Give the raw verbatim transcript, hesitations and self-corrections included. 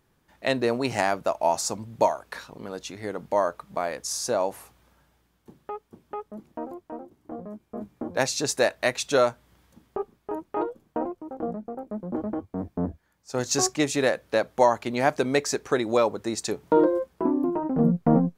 And then we have the awesome bark. Let me let you hear the bark by itself. That's just that extra. So it just gives you that, that bark, and you have to mix it pretty well with these two.